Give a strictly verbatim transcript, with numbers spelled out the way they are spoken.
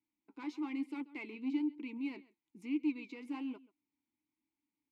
आकाशवाणीचो television premiere Zee टीव्हीचेर जाल्लो.